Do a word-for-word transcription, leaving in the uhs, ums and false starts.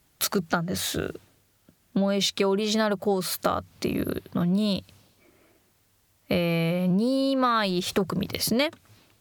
作ったんです。萌え式オリジナルコースターっていうのに、えー、にまいいち組ですね